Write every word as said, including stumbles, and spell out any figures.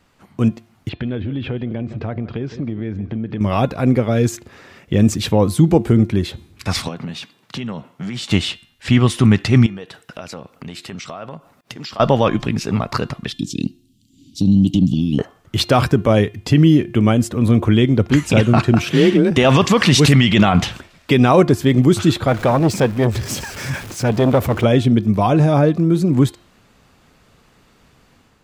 Und ich bin natürlich heute den ganzen Tag in Dresden gewesen, bin mit dem Rad angereist. Jens, ich war super pünktlich. Das freut mich. Tino, wichtig, fieberst du mit Timmy mit? Also nicht Tim Schreiber. Tim Schreiber war übrigens in Madrid, habe ich gesehen. Sondern mit dem Jele. Ich dachte bei Timmy, du meinst unseren Kollegen der Bild-Zeitung, ja, Tim Schlegel. Der wird wirklich Wusst, Timmy genannt. Genau, deswegen wusste ich gerade gar nicht, seit wir, seitdem wir Vergleiche mit dem Wahlherr halten müssen, wusste